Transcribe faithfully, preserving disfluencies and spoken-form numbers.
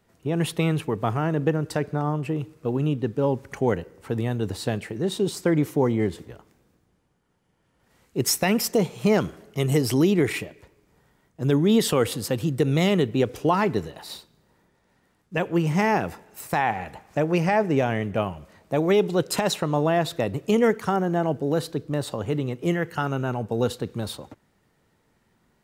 He understands we're behind a bit on technology, but we need to build toward it for the end of the century. This is thirty-four years ago. It's thanks to him and his leadership and the resources that he demanded be applied to this that we have THAAD, that we have the Iron Dome, that we're able to test from Alaska an intercontinental ballistic missile hitting an intercontinental ballistic missile.